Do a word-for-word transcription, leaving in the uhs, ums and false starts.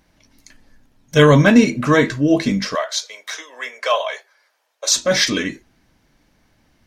There are many great walking tracks in Ku-ring-gai, especially